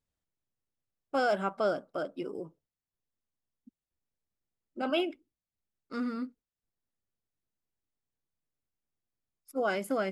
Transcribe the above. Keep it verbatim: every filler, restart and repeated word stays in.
เปิดค่ะเปิดเปิดอยู่แล้วไม่อือฮึสวยสวย